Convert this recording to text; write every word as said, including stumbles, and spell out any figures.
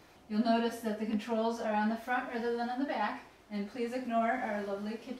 You'll notice that the controls are on the front rather than on the back, and please ignore our lovely kitchen